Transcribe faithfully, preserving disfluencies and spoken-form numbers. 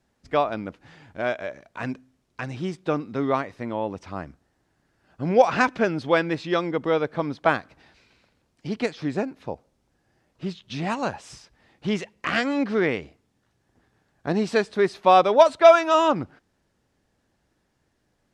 Scott and the, uh, and and he's done the right thing all the time. And what happens when this younger brother comes back? He gets resentful. He's jealous. He's angry. And he says to his father, "What's going on?"